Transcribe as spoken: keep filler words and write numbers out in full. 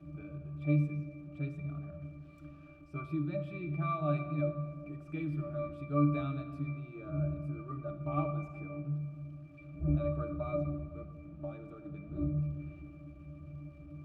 the, the chases, chasing on her. So she eventually kind of like, you know, escapes from him. She goes down into the uh, into the room that Bob was killed, and of course Bob's body was already been moved.